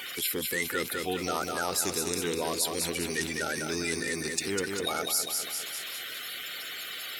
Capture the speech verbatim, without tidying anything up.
which were bankrupt, holding on now. See, the lender lost one hundred eighty-nine million dollars in the Terra collapse.